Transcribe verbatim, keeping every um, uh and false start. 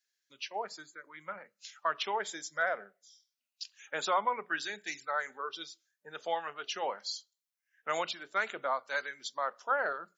The choices that we make. Our choices matter. And so I'm going to present these nine verses in the form of a choice. And I want you to think about that, and it's my prayer